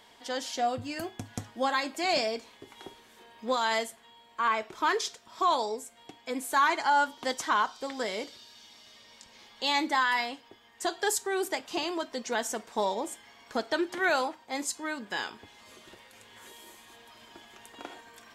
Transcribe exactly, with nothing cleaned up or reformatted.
just showed you, what I did was I punched holes inside of the top, the lid, and I took the screws that came with the dresser pulls, put them through, and screwed them.